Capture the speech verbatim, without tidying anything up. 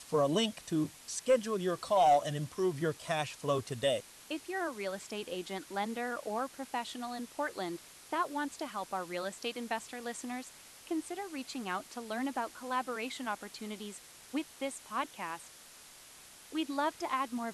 for a link to schedule your call and improve your cash flow today. If you're a real estate agent, lender, or professional in Portland that wants to help our real estate investor listeners, consider reaching out to learn about collaboration opportunities with this podcast. We'd love to add more